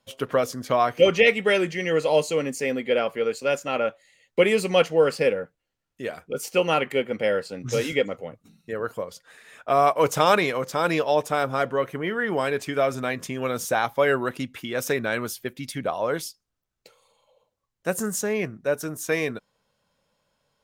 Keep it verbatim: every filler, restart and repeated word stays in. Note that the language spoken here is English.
depressing talk. No, Jackie Bradley Junior was also an insanely good outfielder, so that's not a – but he was a much worse hitter. Yeah. That's still not a good comparison, but you get my point. Yeah, we're close. Uh, Ohtani, Ohtani all-time high, bro. Can we rewind to two thousand nineteen when a Sapphire rookie P S A nine was fifty-two dollars? That's insane. That's insane.